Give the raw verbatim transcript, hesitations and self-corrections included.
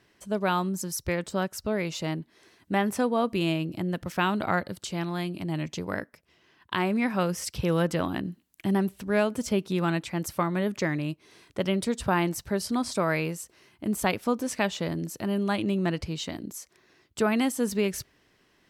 to the realms of spiritual exploration, mental well-being, and the profound art of channeling and energy work. I am your host, Kayla Dillon, and I'm thrilled to take you on a transformative journey that intertwines personal stories, insightful discussions, and enlightening meditations. Join us as we explore